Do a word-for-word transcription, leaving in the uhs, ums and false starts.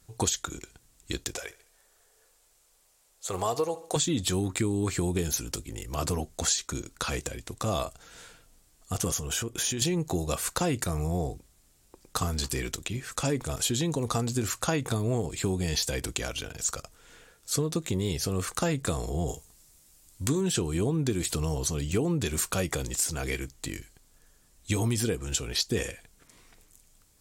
っこしく言ってたり、そのまどろっこしい状況を表現するときにまどろっこしく書いたりとか、あとはその主人公が不快感を感じているとき、不快感、主人公の感じている不快感を表現したいときあるじゃないですか。その時にその不快感を文章を読んでる人のその読んでる不快感につなげるっていう、読みづらい文章にして、